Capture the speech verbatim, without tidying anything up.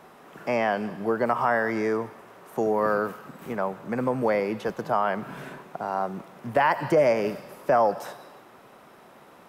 and we're going to hire you for, you know, minimum wage at the time. Um, that day felt